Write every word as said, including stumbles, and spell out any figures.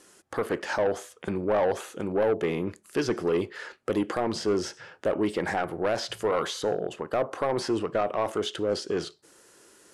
perfect health and wealth and well-being physically, but he promises that we can have rest for our souls. What God promises, what God offers to us is